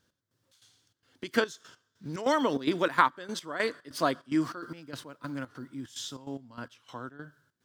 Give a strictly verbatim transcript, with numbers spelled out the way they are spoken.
Because normally what happens, right? It's like, you hurt me, guess what? I'm going to hurt you so much harder.